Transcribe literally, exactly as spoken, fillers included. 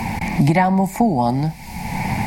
grammofon